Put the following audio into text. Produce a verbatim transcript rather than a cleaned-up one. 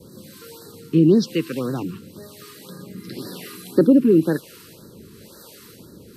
en este programa. Te puedo preguntar,